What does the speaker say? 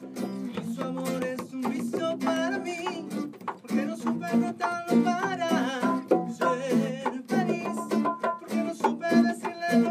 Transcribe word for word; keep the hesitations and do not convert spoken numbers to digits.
Y su amor es un vicio para mí, porque no supe notarlo para